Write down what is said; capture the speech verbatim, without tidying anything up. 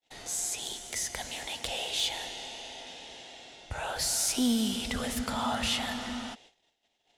seeks communication. Proceed with caution.